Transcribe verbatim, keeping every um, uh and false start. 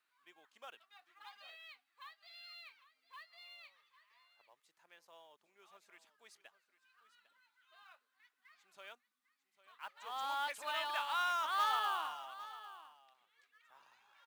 그리고 김아름. 자, 멈칫하면서 동료 선수를 찾고 있습니다. 심서연. 심서연. 앞쪽 아, 좋은 패스가 나옵니다. 아! 아! 자,